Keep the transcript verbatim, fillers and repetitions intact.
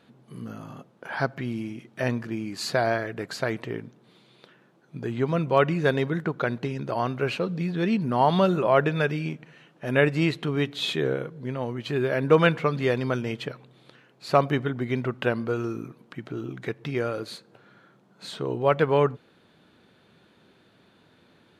uh, happy, angry, sad, excited. The human body is unable to contain the onrush of these very normal, ordinary energies to which, uh, you know, which is endowment from the animal nature. Some people begin to tremble, people get tears. So what about